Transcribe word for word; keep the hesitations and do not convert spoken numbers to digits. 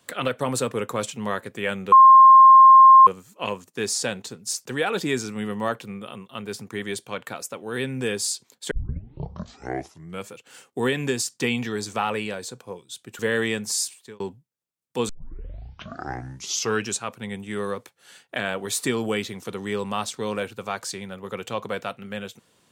And I promise I'll put a question mark at the end of of, of this sentence. The reality is, as we remarked on, on, on this in previous podcasts, that we're in this method. We're in this dangerous valley, I suppose, between variants still buzzing, um, surges happening in Europe. Uh, we're still waiting for the real mass rollout of the vaccine, and we're going to talk about that in a minute.